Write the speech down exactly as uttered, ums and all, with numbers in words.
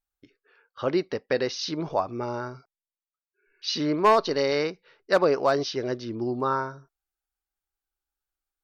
予你特别的心烦吗？是某一个还未完成的任务吗？